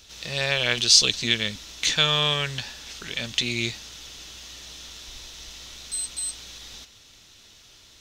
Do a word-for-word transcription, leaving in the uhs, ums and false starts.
And I just like the unit cone for the empty.